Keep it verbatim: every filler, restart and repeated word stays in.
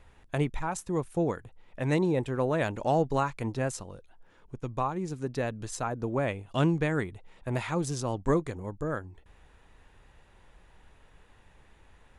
And he passed through a ford, and then he entered a land all black and desolate, with the bodies of the dead beside the way, unburied, and the houses all broken or burned.